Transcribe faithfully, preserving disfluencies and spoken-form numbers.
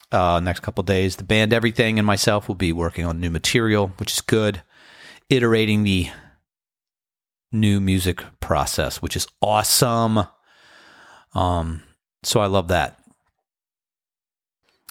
uh, next couple of days. The band Everything and myself will be working on new material, which is good. Iterating the new music process, which is awesome. Um, so I love that.